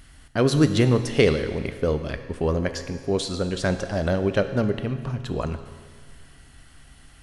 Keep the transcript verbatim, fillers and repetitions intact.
I was with General Taylor when he fell back before the Mexican forces under Santa Anna, which outnumbered him five to one.